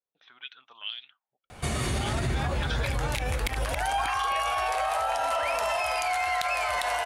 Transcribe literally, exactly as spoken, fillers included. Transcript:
included in the line.